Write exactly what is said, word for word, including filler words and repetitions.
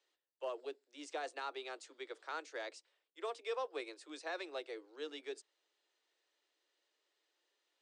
But with these guys not being on too big of contracts, you don't have to give up Wiggins, who is having like a really good